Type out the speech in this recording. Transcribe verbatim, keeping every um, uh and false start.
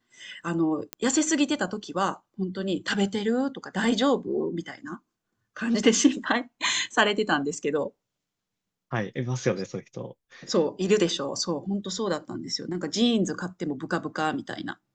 あの、痩せすぎてた時は、本当に食べてるとか大丈夫みたいな感じで心配されてたんですけど、はい、いますよね、そういう人。そう、いるでしょう。そう、本当そうだったんですよ。なんかジーンズ買ってもブカブカみたいな。